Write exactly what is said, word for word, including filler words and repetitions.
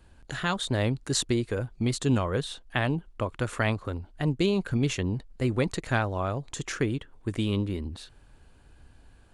The House named the Speaker Mister Norris and Doctor Franklin, and being commissioned, they went to Carlisle to treat with the Indians.